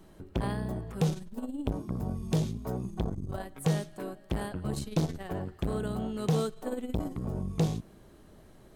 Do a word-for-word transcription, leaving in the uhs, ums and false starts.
後にわざと倒したコロンのボトル